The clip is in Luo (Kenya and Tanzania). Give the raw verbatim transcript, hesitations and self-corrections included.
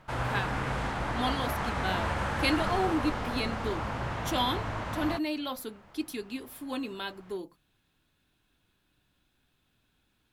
ka molos gi bao kendo oum gi pien dhok. Chon tonde ne iloso kitiyo gi fuoni mag dhok.